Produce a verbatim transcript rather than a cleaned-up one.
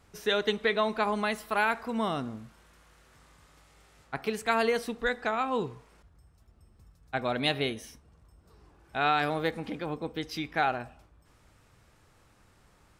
Eu tenho que pegar um carro mais fraco, mano. Aqueles carros ali é super carro. Agora, minha vez. Ai, vamos ver com quem que eu vou competir, cara.